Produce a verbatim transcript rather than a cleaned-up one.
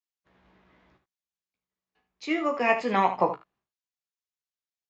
中国初の国